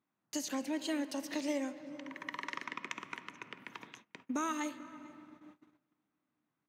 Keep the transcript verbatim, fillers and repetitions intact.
Subscribe to my channel. Talk to you later. Bye.